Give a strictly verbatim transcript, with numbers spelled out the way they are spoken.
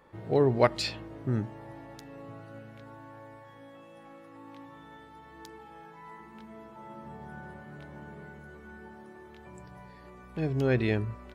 Or what? Hmm. I have no idea.